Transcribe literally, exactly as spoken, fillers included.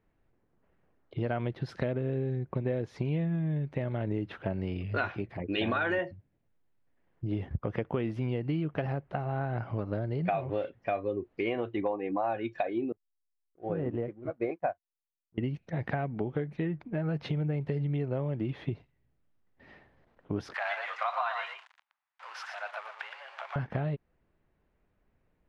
Geralmente os caras, quando é assim, é... tem a mania de ficar nem... Ah, Neymar, né? De qualquer coisinha ali, o cara já tá lá rolando aí. Cava, cavando pênalti, igual o Neymar aí, caindo. Pô, ele, ele segura é... bem, cara. Ele acabou com aquele ela time da Inter de Milão ali, fi. Os caras... Os caras estavam bem, né, pra marcar aí.